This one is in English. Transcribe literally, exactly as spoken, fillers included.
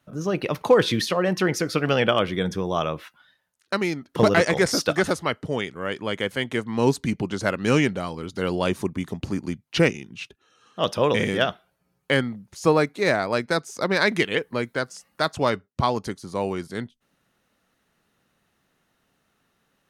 This is like, of course, you start entering six hundred million dollars, you get into a lot of. I mean, but I, I guess that's, I guess that's my point, right? Like, I think if most people just had a million dollars, their life would be completely changed. Oh, totally, and, yeah. And so, like, yeah, like that's. I mean, I get it. Like, that's that's why politics is always in.